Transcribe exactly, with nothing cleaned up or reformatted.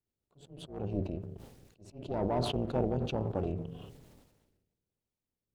कुसुम सो रही थी। किसी की आवाज सुनकर वह चौंक पड़ी।